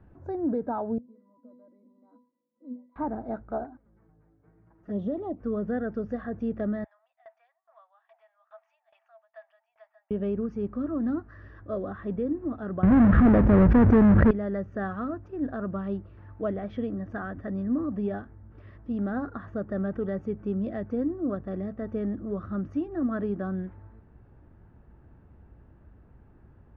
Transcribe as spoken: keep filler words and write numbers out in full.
بتعويض المتضررين من الحرائق. سجلت وزارة الصحة ثمانمائة وواحد وخمسين إصابة جديدة بفيروس كورونا وواحد وأربعين حالة وفاة خلال الساعات الأربع والعشرين ساعة الماضية، فيما أحصى تماثل ستمائة وثلاثة وخمسين مريضا.